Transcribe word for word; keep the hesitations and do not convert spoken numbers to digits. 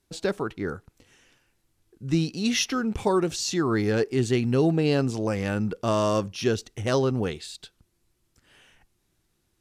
effort here. The eastern part of Syria is a no man's land of just hell and waste.